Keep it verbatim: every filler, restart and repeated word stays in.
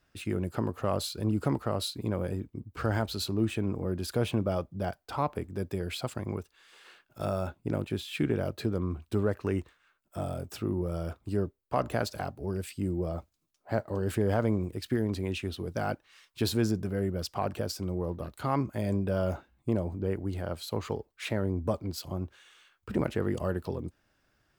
you're going to come across, and you come across, you know, a, perhaps a solution or a discussion about that topic that they're suffering with, uh, you know, just shoot it out to them directly uh, through uh, your podcast app, or if you, uh, ha- or if you're having experiencing issues with that, just visit the very best podcast in the world dot com, and uh, you know, they we have social sharing buttons on pretty much every article. And